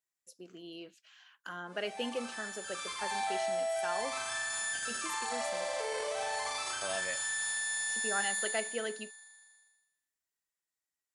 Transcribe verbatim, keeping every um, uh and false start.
we leave. Um, but I think in terms of like the presentation itself, I think just be yourself. I love it. To be honest, like I feel like you